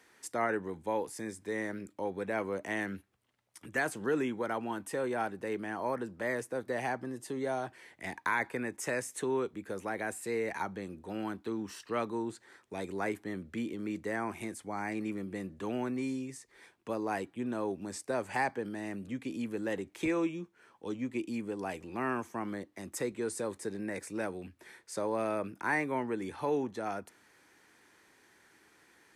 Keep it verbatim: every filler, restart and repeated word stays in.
started revolt since then or whatever. And that's really what I want to tell y'all today, man. All this bad stuff that happened to y'all, and I can attest to it because, like I said, I've been going through struggles. Like, life been beating me down, hence why I ain't even been doing these. But, like, you know, when stuff happen, man, you can either let it kill you or you can either, like, learn from it and take yourself to the next level. So, um, I ain't gonna really hold y'all